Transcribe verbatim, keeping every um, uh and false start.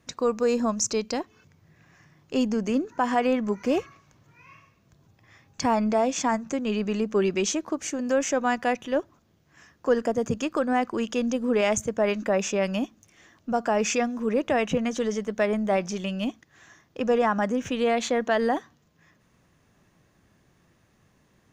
করব এই হোমস্টেটা। এই দুদিন পাহাড়ের বুকে ঠান্ডায় শান্ত নিরিবিলি পরিবেশে খুব সুন্দর সময় কাটলো। কলকাতা থেকে কোনো এক উইকেন্ডে ঘুরে আসতে পারেন কার্শিয়াংয়ে, বা কার্শিয়াং ঘুরে টয় ট্রেনে চলে যেতে পারেন দার্জিলিংয়ে। এবারে আমাদের ফিরে আসার পাল্লা।